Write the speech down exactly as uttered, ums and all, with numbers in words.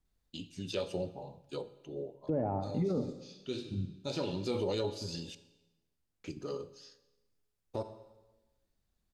以居家装潢比较多。对啊，因为对，嗯那像我们这种要自己品的，它